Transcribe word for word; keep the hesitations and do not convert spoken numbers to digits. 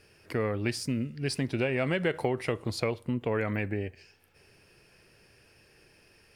Or listen, listening today, you're maybe a coach or consultant, or you're maybe